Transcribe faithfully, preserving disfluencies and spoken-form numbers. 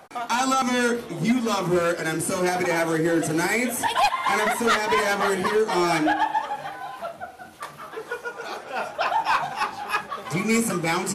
I love her, you love her, and I'm so happy to have her here tonight. And I'm so happy to have her here on... Do you need some bounty?